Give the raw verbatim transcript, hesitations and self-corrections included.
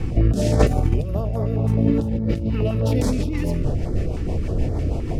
Love, love changes.